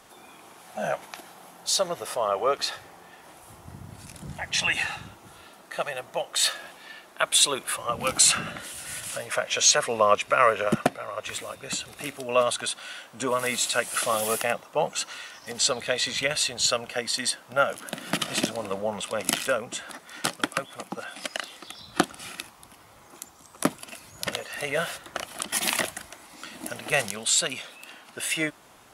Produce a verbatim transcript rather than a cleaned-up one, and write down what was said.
Now, some of the fireworks actually come in a box. Absolute Fireworks manufacture several large barrage, barrages like this, and people will ask us, do I need to take the firework out of the box? In some cases yes, in some cases no. This is one of the ones where you don't. I'll open up the lid here, and again you'll see the few